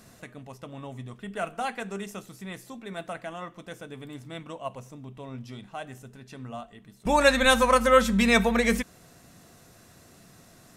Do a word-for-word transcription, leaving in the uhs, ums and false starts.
când postăm un nou videoclip, iar dacă doriți să susțineți suplimentar canalul, puteți să deveniți membru apăsând butonul Join. Haideți să trecem la episod. Bună dimineața, fraților, și bine v-am regăsit